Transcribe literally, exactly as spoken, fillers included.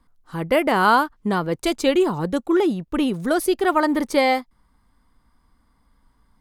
அடடா, நான் வெச்ச செடி அதுக்குள்ள இப்படி இவ்ளோ சீக்கிரம் வளர்ந்துருச்சே!